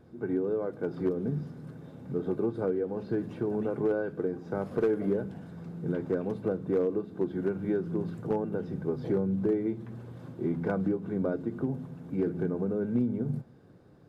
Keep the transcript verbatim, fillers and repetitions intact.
Periodo de vacaciones, nosotros habíamos hecho una rueda de prensa previa en la que habíamos planteado los posibles riesgos con la situación de eh, cambio climático y el fenómeno del Niño.